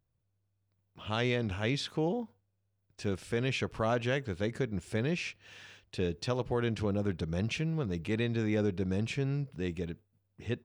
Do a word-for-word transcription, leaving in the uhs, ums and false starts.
high-end high school to finish a project that they couldn't finish, to teleport into another dimension. When they get into the other dimension, they get hit